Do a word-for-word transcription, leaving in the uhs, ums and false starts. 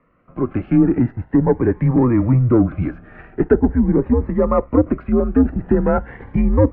Proteger el sistema operativo de Windows diez. Esta configuración se llama protección del sistema y no